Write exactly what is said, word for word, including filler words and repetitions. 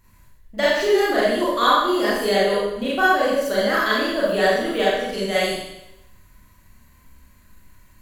దక్షిణ మరియు ఆగ్నేయాసియాలో Nipah virus వలన అనేక వ్యాధులు వ్యాప్తి చెందాయి.